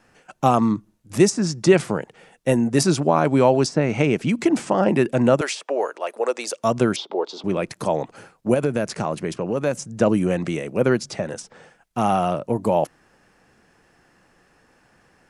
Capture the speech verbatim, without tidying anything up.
Um, this is different. And this is why we always say, hey, if you can find a, another sport, like one of these other sports, as we like to call them, whether that's college baseball, whether that's W N B A, whether it's tennis uh, or golf,